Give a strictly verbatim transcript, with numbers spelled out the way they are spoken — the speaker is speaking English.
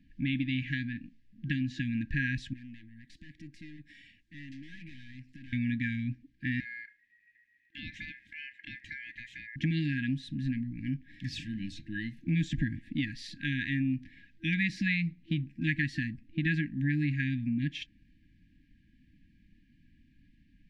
maybe they haven't done so in the past when they were expected to. And my guy that I want to go, uh, Jamal Adams is number one. This is for most approved. Most approved, yes. Uh, and obviously, he, like I said, he doesn't really have much